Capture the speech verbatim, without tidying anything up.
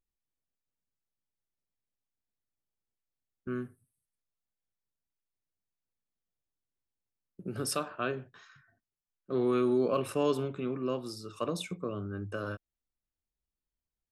مم. صح، ايوه. و- والفاظ ممكن يقول لفظ، خلاص شكرا انت.